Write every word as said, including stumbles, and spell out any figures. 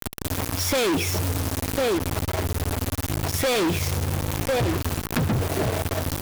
seis, seis, seis, seis,